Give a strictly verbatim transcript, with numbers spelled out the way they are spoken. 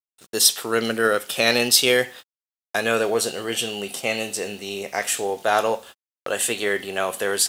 this perimeter of cannons here. I know there wasn't originally cannons in the actual battle, but I figured, you know, if there was